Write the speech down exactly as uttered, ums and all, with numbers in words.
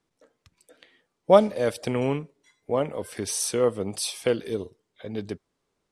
One afternoon one of his servants fell ill, and a